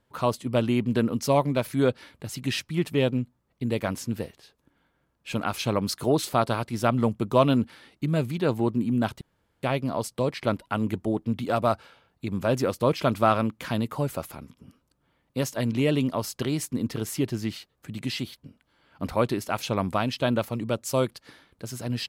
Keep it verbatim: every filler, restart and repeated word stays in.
Holocaust-Überlebenden und sorgen dafür, dass sie gespielt werden in der ganzen Welt. Schon Avschaloms Großvater hat die Sammlung begonnen. Immer wieder wurden ihm nach den Geigen aus Deutschland angeboten, die aber, eben weil sie aus Deutschland waren, keine Käufer fanden. Erst ein Lehrling aus Dresden interessierte sich für die Geschichten. Und heute ist Avschalom Weinstein davon überzeugt, dass es eine